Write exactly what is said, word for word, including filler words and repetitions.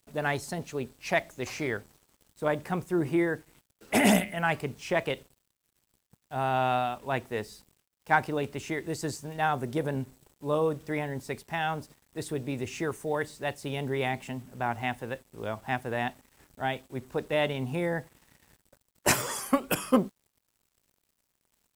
then I essentially check the shear. So I'd come through here and I could check it uh, like this. Calculate the shear. This is now the given load, three hundred six pounds. This would be the shear force. That's the end reaction, about half of it. Well, half of that, right? We put that in here.